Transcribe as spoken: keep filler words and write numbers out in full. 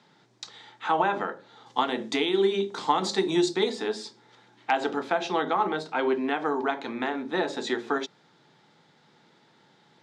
However, on a daily, constant use basis, as a professional ergonomist, I would never recommend this as your first